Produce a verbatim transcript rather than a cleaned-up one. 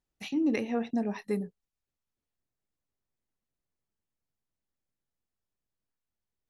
مستحيل نلاقيها واحنا لوحدنا.